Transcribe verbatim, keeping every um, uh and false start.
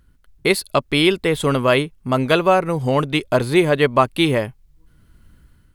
ਇਸ ਅਪੀਲ 'ਤੇ ਸੁਣਵਾਈ ਮੰਗਲਵਾਰ ਨੂੰ ਹੋਣ ਦੀ ਅਰਜ਼ੀ ਹਜੇ ਬਾਕੀ ਹੈ।